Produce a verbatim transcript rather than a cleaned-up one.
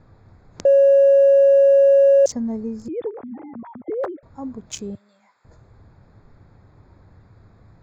Персонализированное обучение.